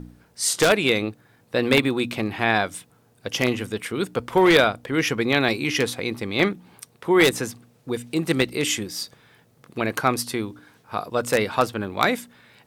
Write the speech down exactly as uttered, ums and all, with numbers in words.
studying, then maybe we can have a change of the truth. But Puria, Pirusha B'nyana Ishas Ha'intimim, Puria, it says with intimate issues when it comes to, uh, let's say, husband and wife.